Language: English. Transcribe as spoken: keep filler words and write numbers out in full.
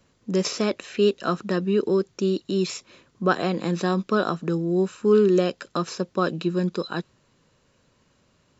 the sad fate of W O T is but an example of the woeful lack of support given to artists